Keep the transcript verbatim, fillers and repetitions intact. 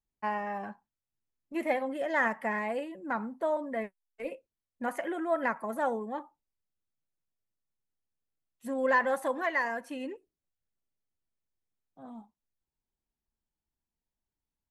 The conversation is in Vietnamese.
À, như thế có nghĩa là cái mắm tôm đấy nó sẽ luôn luôn là có dầu đúng không? Dù là nó sống hay là nó chín. Ờ.